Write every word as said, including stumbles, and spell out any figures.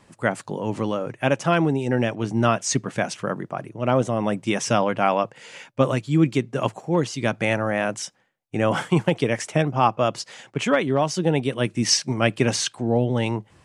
graphical overload at a time when the internet was not super fast for everybody. When I was on like D S L or dial-up, but like you would get, of course, you got banner ads. You know, you might get X ten pop-ups, but you're right. You're also going to get like these, you might get a scrolling